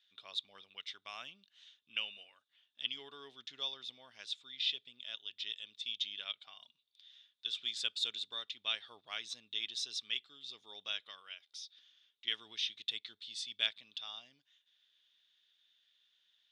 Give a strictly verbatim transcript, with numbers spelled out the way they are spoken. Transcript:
Cost more than what you're buying? No more. Any order over two dollars or more has free shipping at legit m t g dot com. This week's episode is brought to you by Horizon Datasys, makers of Rollback R X. Do you ever wish you could take your P C back in time?